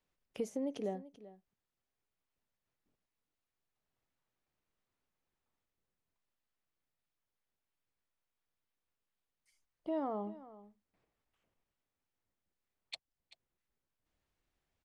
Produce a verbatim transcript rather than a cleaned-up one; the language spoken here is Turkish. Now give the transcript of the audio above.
Kesinlikle. Ya